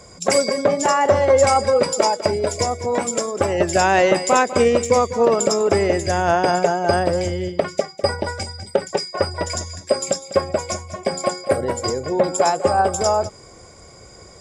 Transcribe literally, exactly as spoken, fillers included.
বুঝলি না রে অবুঝ পাখি কখন উড়ে যায়, পাখি কখন উড়ে যায়। ওরে দেহু কাঁচা জট